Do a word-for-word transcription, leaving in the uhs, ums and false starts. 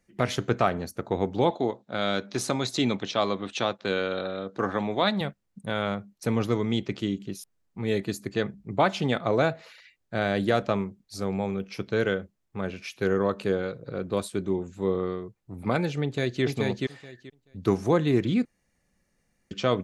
Перше питання з такого блоку. Ти самостійно почала вивчати програмування. Це, можливо, мій такий якийсь, моє якесь таке бачення, але я там за умовно чотири, майже чотири роки досвіду в, в менеджменті айтішному. Доволі рік вивчав